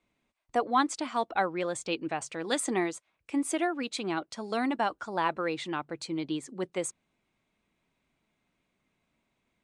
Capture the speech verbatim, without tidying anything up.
that wants to help our real estate investor listeners consider reaching out to learn about collaboration opportunities with this